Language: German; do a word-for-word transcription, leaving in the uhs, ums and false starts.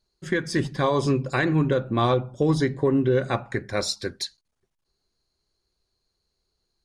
vierzigtausendeinhundert Mal pro Sekunde abgetastet.